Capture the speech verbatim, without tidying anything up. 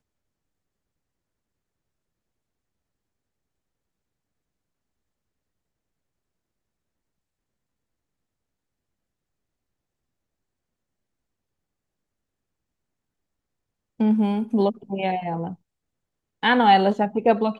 Uhum, bloqueia ela. Ah, não, ela já fica